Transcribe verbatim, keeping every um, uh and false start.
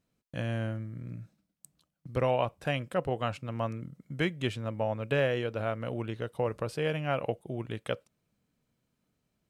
eh, bra att tänka på kanske när man bygger sina banor, det är ju det här med olika korgplaceringar och olika